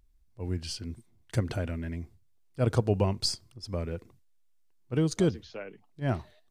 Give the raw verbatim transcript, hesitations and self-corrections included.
but we just didn't come tight on any. Got a couple bumps. That's about it. But it was good. That's exciting. Yeah.